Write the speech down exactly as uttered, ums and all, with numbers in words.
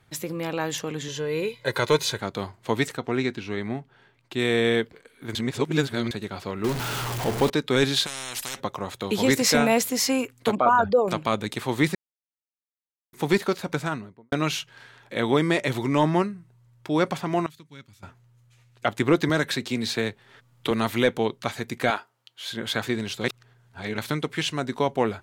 στιγμή αλλάζει όλη η ζωή. εκατό τοις εκατό. Φοβήθηκα πολύ για τη ζωή μου και δεν συνήθω, δεν και καθόλου. Οπότε το έζησα στο έπακρο αυτό. Είχες φοβήθηκα... τη συναίσθηση των τα πάντα, πάντων. Τα πάντα. Και φοβήθηκα, φοβήθηκα ότι θα πεθάνω. Επομένως, εγώ είμαι ευγνώμων που έπαθα μόνο αυτό που έπαθα. Από την πρώτη μέρα ξεκίνησε το να βλέπω τα θετικά σε αυτή την ιστορία. Αυτό είναι το πιο σημαντικό απ' όλα.